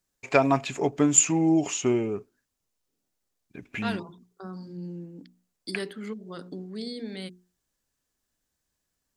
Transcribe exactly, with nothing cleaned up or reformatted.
alternatives open source, euh, et puis... Alors, hem, il y a toujours, heu, oui, mais